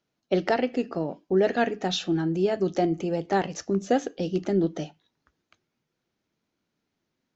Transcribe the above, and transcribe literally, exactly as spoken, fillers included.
Elkarrekiko ulergarritasun handia duten tibetar hizkuntzez egiten dute.